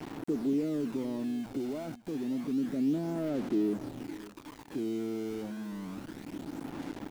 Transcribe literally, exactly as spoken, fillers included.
cuidado con tu vaso, que no te metan nada, que, que